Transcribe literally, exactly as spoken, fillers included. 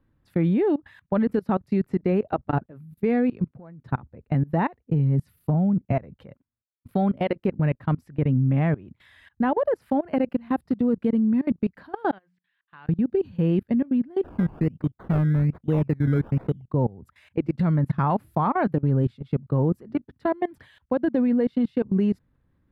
For you, wanted to talk to you today about a very important topic, and that is phone etiquette. Phone etiquette when it comes to getting married. Now, what does phone etiquette have to do with getting married? Because how you behave in a relationship determines where the relationship goes. It determines how far the relationship goes. It determines whether the relationship leads